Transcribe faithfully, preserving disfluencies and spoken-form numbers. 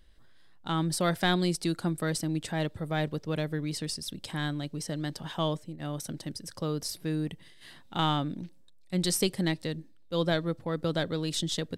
Um, so our families do come first, and we try to provide with whatever resources we can. Like we said, mental health, you know, sometimes it's clothes, food, um, and just stay connected, build that rapport, build that relationship with